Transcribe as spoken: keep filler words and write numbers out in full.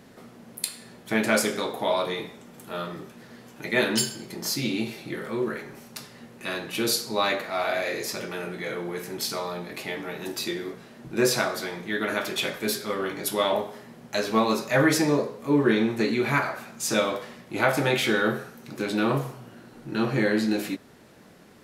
Fantastic build quality. Um, and again, you can see your O-ring. And just like I said a minute ago with installing a camera into this housing, you're going to have to check this O-ring as well, as well as every single O-ring that you have. So you have to make sure that there's no, no hairs, and if you